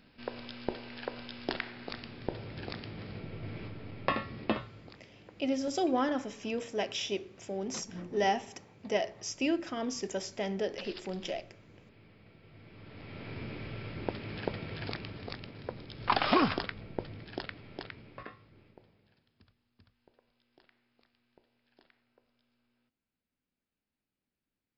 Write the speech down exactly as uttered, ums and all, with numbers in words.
It is also one of a few flagship phones left that still comes with a standard headphone jack.